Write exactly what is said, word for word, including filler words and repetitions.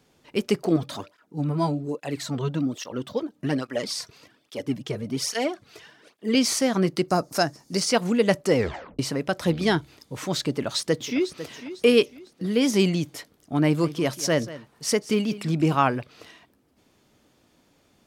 était contre, au moment où Alexandre deux monte sur le trône, la noblesse, qui, a des, qui avait des serfs. Les serfs n'étaient pas... Enfin, les serfs voulaient la terre. Ils ne savaient pas très bien, au fond, ce qu'était leur statut. Leur statut et les élites, on a évoqué Herzen, cette élite libérale,